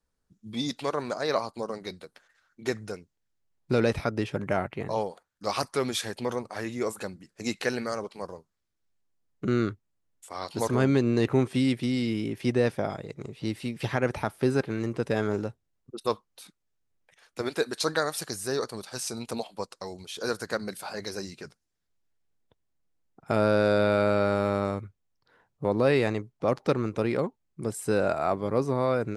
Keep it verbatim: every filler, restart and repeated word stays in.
بيتمرن معايا؟ لا، هتمرن جدا جدا. لو لقيت حد يشجعك يعني. اه، لو حتى مش هيتمرن هيجي يقف جنبي، هيجي يتكلم معايا وانا بتمرن. امم. بس فهتمرن. مهم ان يكون في في في دافع، يعني في في في حاجة بتحفزك ان انت تعمل ده. بالظبط. طب انت بتشجع نفسك ازاي وقت ما بتحس ان انت محبط او مش قادر تكمل في حاجه زي كده؟ أه... والله يعني بأكتر من طريقة، بس أبرزها